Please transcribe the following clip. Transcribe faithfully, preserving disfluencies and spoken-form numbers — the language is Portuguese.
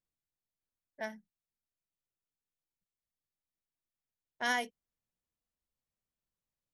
Ah, ai,